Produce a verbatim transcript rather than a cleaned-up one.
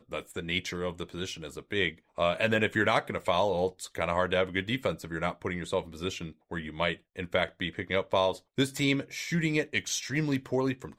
That's the nature of the position as a big. Uh, and then if you're not going to foul, well, it's kind of hard to have a good defense if you're not putting yourself in a position where you might, in fact, be picking up fouls. This team shooting it extremely poorly from